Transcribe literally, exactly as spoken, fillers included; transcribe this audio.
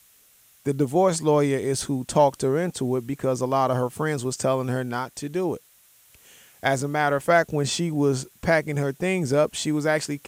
The divorce lawyer is who talked her into it because a lot of her friends was telling her not to do it. As a matter of fact, when she was packing her things up, she was actually